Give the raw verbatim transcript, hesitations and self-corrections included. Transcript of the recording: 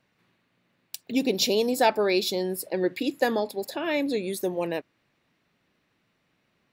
You can chain these operations and repeat them multiple times or use them one at a time.